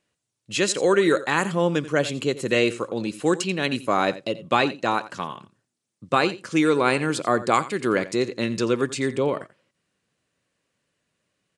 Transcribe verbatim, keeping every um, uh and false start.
Just order your at-home impression kit today for only fourteen ninety-five at Byte dot com. Byte clear liners are doctor-directed and delivered to your door.